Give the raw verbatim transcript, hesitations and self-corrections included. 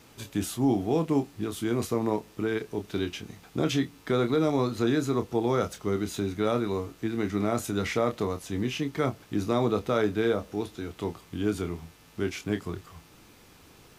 svu vodu jer su jednostavno preopterećeni. Znači, kada gledamo za jezero Polojac koje bi se izgradilo između naselja Šartovac i Mišinka i znamo da ta ideja postoji od tog jezeru već nekoliko